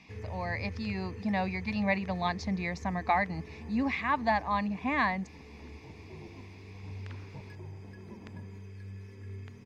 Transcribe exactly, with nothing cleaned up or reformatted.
or if you, you know, you're getting ready to launch into your summer garden, you have that on hand.